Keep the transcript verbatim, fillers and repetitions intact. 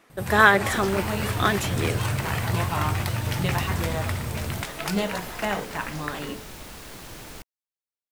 of God come onto you. Never, never had a, never felt that my